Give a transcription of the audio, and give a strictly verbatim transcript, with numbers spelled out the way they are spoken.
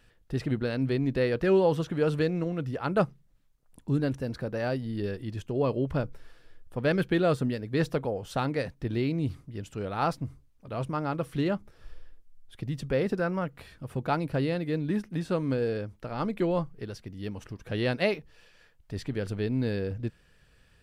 Det skal vi blandt andet vende i dag. Og derudover så skal vi også vende nogle af de andre udenlandsdanskere, der er i, i det store Europa. For hvad med spillere som Jannik Vestergaard, Sanka, Delaney, Jens Stryger Larsen, og der er også mange andre flere. Skal de tilbage til Danmark og få gang i karrieren igen, lig, ligesom øh, Daramy gjorde, eller skal de hjem og slutte karrieren af? Det skal vi altså vende øh, lidt.